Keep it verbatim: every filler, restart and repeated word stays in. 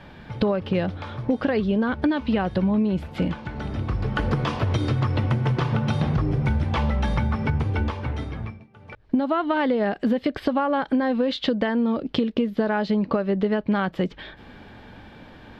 Токіо. Україна на п'ятому місці. Нова Валія зафіксувала найвищу денну кількість заражень ковід дев'ятнадцять.